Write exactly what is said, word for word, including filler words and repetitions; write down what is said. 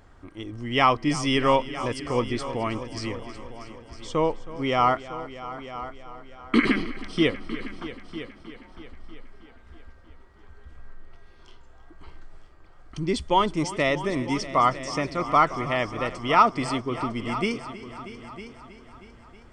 V out is zero, let's call this point zero. So we are here. In this point instead, in this part, central part, we have that V out is equal to V D D,